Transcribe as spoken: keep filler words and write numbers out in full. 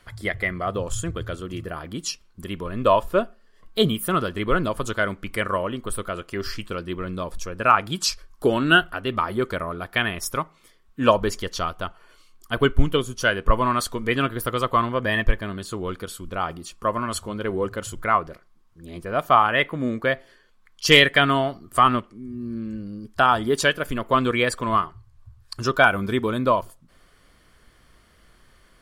a chi a Kemba addosso, in quel caso lì Dragic, dribble and off, e iniziano dal dribble and off a giocare un pick and roll, in questo caso chi è uscito dal dribble and off, cioè Dragic, con Adebayo che rolla a canestro, lob e schiacciata. A quel punto cosa succede? Provano a nascondere, vedono che questa cosa qua non va bene perché hanno messo Walker su Dragic, provano a nascondere Walker su Crowder, niente da fare, comunque cercano, fanno mh, tagli eccetera fino a quando riescono a giocare un dribble and off